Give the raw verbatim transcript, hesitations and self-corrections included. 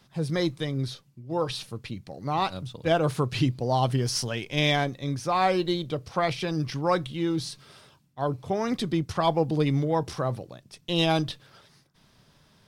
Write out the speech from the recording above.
has made things worse for people, not Absolutely. better for people, obviously. And anxiety, depression, drug use are going to be probably more prevalent. And